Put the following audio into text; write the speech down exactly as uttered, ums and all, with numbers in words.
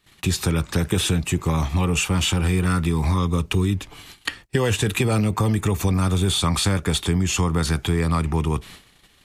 Tisztelettel köszöntjük a Marosvásárhelyi Rádió hallgatóit. Jó estét kívánok, a mikrofonnál az Összhang szerkesztő műsorvezetője, Nagy Bodó